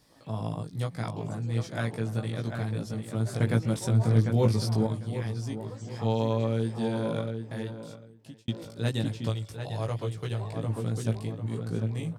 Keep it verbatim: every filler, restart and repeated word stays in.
a nyakába venni, és elkezdeni edukálni az influencereket, mert szerintem ez borzasztóan hiányzik, hogy egy kicsit legyenek tanítva arra, hogy hogyan kell influencerként működni,